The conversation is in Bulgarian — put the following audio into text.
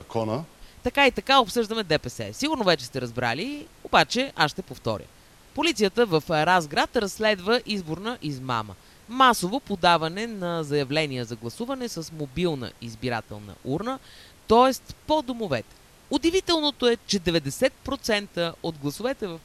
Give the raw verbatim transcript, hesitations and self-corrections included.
закона. Така и така обсъждаме ДПС. Сигурно вече сте разбрали, обаче аз ще повторя. Полицията в Разград разследва изборна измама. Масово подаване на заявления за гласуване с мобилна избирателна урна, т.е. по домовете. Удивителното е, че деветдесет процента от гласовете в